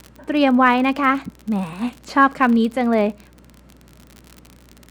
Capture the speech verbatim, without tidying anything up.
เตรียมไว้นะคะแหมชอบคำนี้จังเลย